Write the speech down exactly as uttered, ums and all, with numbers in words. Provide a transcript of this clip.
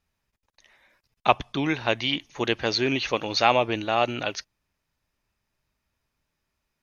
Abdul Hadi wurde persönlich von Osama bin Laden als